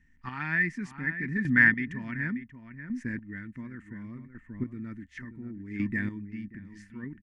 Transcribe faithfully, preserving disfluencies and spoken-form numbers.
I suspect that his mammy taught him, said Grandfather Frog, with another chuckle way down deep in his throat.